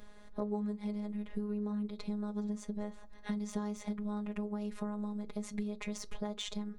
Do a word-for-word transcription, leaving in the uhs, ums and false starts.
A woman had entered who reminded him of Elizabeth, and his eyes had wandered away for a moment as Beatrice pledged him.